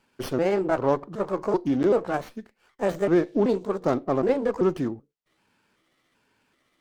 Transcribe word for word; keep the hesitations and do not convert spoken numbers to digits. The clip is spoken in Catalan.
pensament barroc, rococó i neoclàssic esdevé un important element decoratiu.